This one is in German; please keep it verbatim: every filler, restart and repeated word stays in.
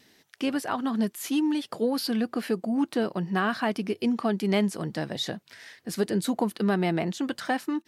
gäbe es auch noch eine ziemlich große Lücke für gute und nachhaltige Inkontinenzunterwäsche. Das wird in Zukunft immer mehr Menschen betreffen